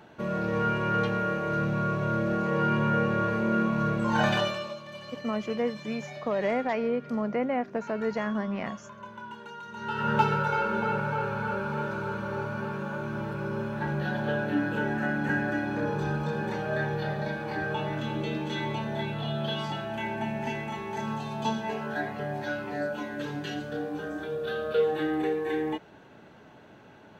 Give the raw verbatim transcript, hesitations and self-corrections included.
یک ماژول زیست کره و یک مدل اقتصاد جهانی است.